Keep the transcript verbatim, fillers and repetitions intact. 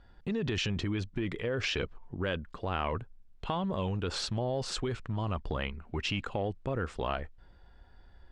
In addition to his big airship, Red Cloud, Tom owned a small, swift monoplane, which he called Butterfly.